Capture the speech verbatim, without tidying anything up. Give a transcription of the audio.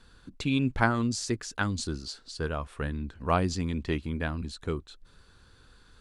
"Teen pounds six ounces," said our friend, rising and taking down his coat.